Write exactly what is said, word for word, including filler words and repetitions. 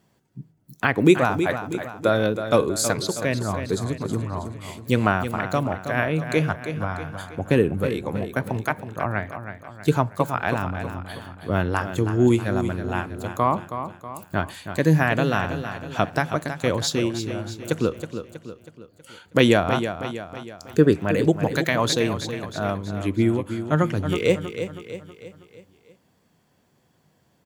ai cũng biết là phải tự, tự sản xuất kênh rồi, tự sản xuất nội dung rồi, nhưng mà phải có một cái kế hoạch và một cái định vị của một cái phong cách rõ ràng, chứ không có phải là mình làm, làm cho vui hay là mình làm cho có. Rồi, cái thứ hai đó là hợp tác với các ca o xê chất lượng. Bây giờ cái việc mà để book một cái ca o xê uh, review nó rất là dễ.